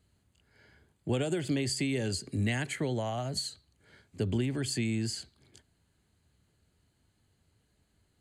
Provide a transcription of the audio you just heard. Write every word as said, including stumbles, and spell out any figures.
What others may see as natural laws, the believer sees